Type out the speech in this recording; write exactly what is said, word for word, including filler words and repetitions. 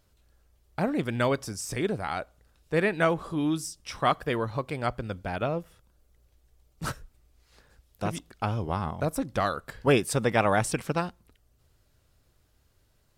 I don't even know what to say to that. They didn't know whose truck they were hooking up in the bed of. That's you, oh wow. That's like dark. Wait, so they got arrested for that?